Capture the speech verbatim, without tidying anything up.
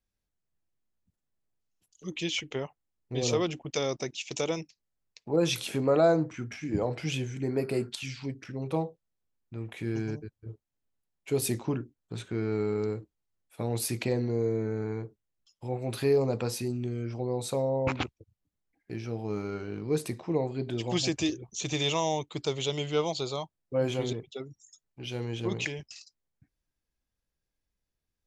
Ok, super. Mais ça Voilà. va, du coup, t'as, t'as kiffé ta LAN? Ouais, j'ai kiffé ma LAN, puis, puis- en plus j'ai vu les mecs avec qui je jouais depuis longtemps. Donc, euh, Mhm. tu vois, c'est cool. Parce que, enfin, on s'est quand même euh, rencontrés, on a passé une journée ensemble. Et genre, euh, ouais, c'était cool en vrai de Du coup, rencontrer. c'était, c'était des gens que t'avais jamais vus avant, c'est ça? Ouais, Ou tu les as jamais, déjà vus? jamais, jamais. Ok.